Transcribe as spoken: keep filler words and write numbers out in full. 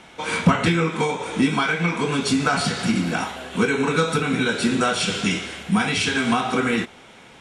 പക്ഷികൾക്കോ ഈ മരങ്ങൾക്കൊന്നും ചിന്താശക്തിയില്ല. ഒരു മൃഗത്തിനുമില്ല ചിന്താശക്തി, മനുഷ്യന് മാത്രമേ